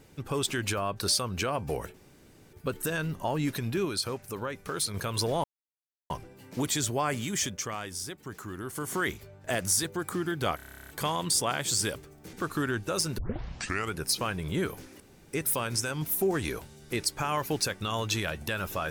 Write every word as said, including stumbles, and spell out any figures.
and post your job to some job board. But then all you can do is hope the right person comes along. Which is why you should try ZipRecruiter for free at zip recruiter dot com slash zip. ZipRecruiter doesn't do candidates finding you. It finds them for you. Its powerful technology identifies